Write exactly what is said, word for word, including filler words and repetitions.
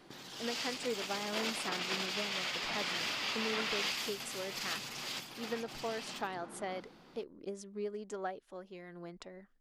In the country, the violin sounded in the wind of the peasant. The newly baked cakes were attacked. Even the poorest child said, "It is really delightful here in winter."